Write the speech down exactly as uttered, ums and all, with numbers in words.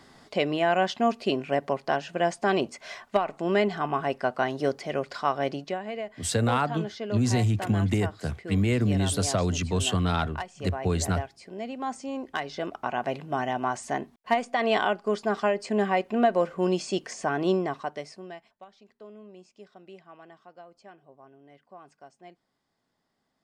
Թեմի առաջնորդին ռեպորտաժ Վրաստանից վարվում են համահայկական յոթերորդ խաղերի ջահերը. O Senado, Luiz Henrique Mandetta, primeiro-ministro da Saúde de Bolsonaro, depois na մասին այժմ առավել մանրամասն. Հայաստանի արտգործնախարարությունը հայտնում է, որ հունիսի քսանին նախատեսում է Վաշինգտոնում Մինսկի խմբի համանախագահության հովանու ներքո անցկացնել